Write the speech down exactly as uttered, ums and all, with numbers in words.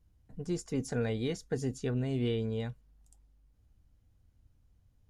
Действительно есть позитивные веяния.